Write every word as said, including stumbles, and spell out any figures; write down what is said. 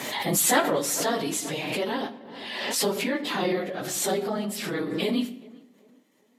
and several studies back it up. So if you're tired of cycling through any